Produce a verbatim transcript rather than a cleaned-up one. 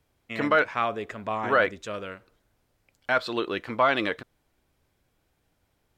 and Combi- how they combine right. with each other. Absolutely. Combining a